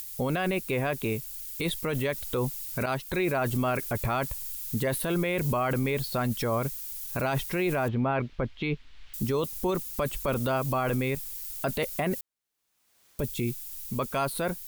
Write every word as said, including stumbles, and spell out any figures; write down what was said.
ਉਨ੍ਹਾਂ ਨੇ ਕਿਹਾ ਕਿ ਇਸ ਪ੍ਰੋਜੈਕਟ ਤੋਂ ਰਾਸ਼ਟਰੀ ਰਾਜਮਾਰਗ ਅਠਾਹਠ, ਜੈਸਲਮੇਰ ਬਾੜਮੇਰ ਸਾਂਚੌਰ, ਰਾਸ਼ਟਰੀ ਰਾਜਮਾਰਗ ਪੱਚੀ, ਜੋਧਪੁਰ ਪਚਪਰਦਾ ਬਾੜਮੇਰ ਅਤੇ ਐਨ ਪੱਚੀ ਬਕਾਸਰ